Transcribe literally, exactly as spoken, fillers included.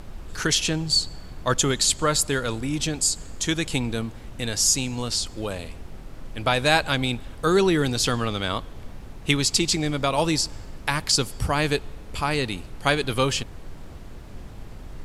Christians are to express their allegiance to the kingdom in a seamless way. And by that, I mean earlier in the Sermon on the Mount, he was teaching them about all these acts of private piety, private devotion.